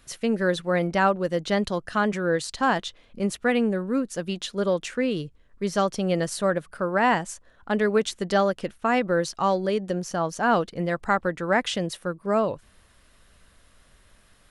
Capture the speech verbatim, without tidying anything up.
Its fingers were endowed with a gentle conjurer's touch in spreading the roots of each little tree, resulting in a sort of caress, under which the delicate fibers all laid themselves out in their proper directions for growth.